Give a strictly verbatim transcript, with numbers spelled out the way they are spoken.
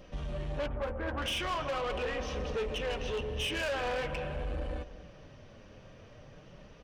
That's my favorite show nowadays since they canceled Jack.